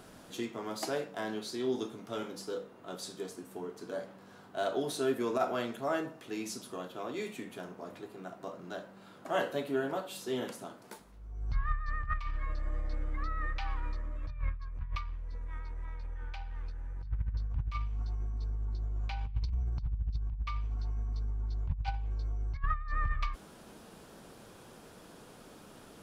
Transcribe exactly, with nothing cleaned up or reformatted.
Cheap, I must say, and you'll see all the components that I've suggested for it today. Uh, also, if you're that way inclined, please subscribe to our YouTube channel by clicking that button there. Alright, thank you very much, see you next time.